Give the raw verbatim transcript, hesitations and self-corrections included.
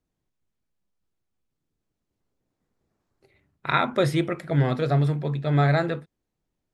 Ah, pues sí, porque como nosotros estamos un poquito más grandes,